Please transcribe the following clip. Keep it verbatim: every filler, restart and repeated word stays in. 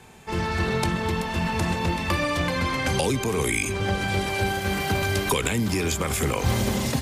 Hoy por hoy, con Ángeles Barceló.